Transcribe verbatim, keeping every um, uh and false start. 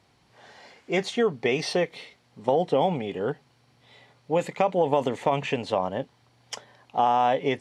It's your basic volt ohm meter with a couple of other functions on it. Uh, it